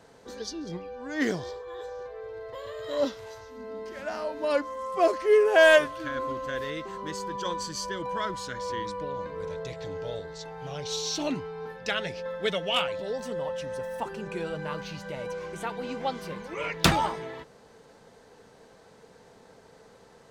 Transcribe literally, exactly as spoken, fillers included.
This isn't real. Oh, get out of my fucking head! Careful, Teddy. Mister Johnson's still processing. He was born with a dick and balls. My son, Danny, with a Y. Balls or not, she was a fucking girl and now she's dead. Is that what you wanted?